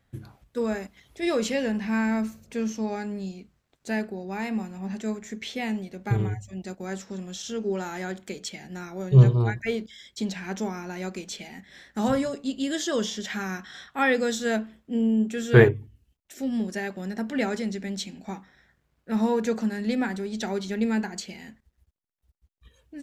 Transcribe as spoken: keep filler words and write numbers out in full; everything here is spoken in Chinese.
对，就有些人他就是说你在国外嘛，然后他就去骗你的爸妈嗯说你在国外出什么事故啦，要给钱呐、或者你在国外嗯嗯被警察抓了要给钱，然后又一一个是有时差，二一个是嗯就是对，父母在国内他不了解你这边情况，然后就可能立马就一着急就立马打钱，